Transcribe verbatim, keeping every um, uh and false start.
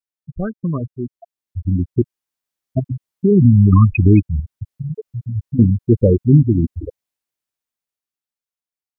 Apart from our faith in the sixth, I can still be the observation of things without injury to them.